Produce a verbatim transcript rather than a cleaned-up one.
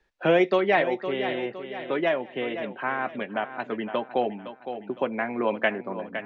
เฮ้ยโต๊ะใหญ่โอเคโต๊ะใหญ่โอเคเห็นภาพเหมือนแบบอัศวินโต๊ะกลมทุกคนนั่งรวมกันอยู่ตรงนั้น